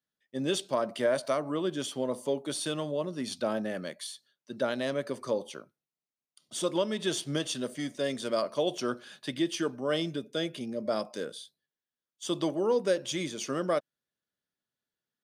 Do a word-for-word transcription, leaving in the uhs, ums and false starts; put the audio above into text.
In this podcast, I really just want to focus in on one of these dynamics, the dynamic of culture. So let me just mention a few things about culture to get your brain to thinking about this. So the world that Jesus, remember, I